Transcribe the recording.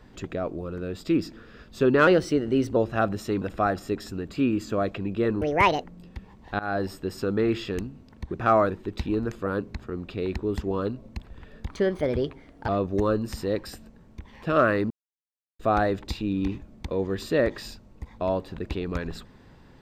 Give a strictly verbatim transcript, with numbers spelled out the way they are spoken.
took out one of those t's. So now you'll see that these both have the same, the five, six, and the t, so I can again rewrite it as the summation, the power with the t in the front, from k equals one to infinity of one sixth times five t over six, all to the k minus one.